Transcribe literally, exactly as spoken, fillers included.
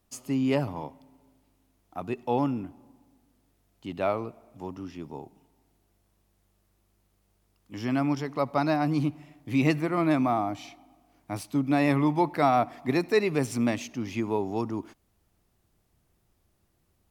ty jeho, aby on ti dal vodu živou. Žena mu řekla, pane, ani vědro nemáš a studna je hluboká. Kde tedy vezmeš tu živou vodu?